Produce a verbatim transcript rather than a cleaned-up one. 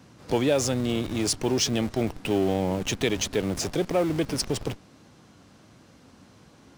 Пов'язані із порушенням пункту чотири чотирнадцять три прав любительського спорту.